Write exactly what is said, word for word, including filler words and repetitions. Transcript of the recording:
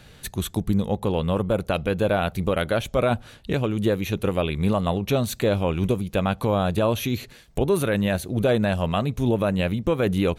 Skupinu okolo Norberta Bedera a Tibora Gašpara jeho ľudia vyšetrovali Milana Lučanského, Ľudovíta Makova a ďalších. Podozrenia z údajného manipulovania výpovedí o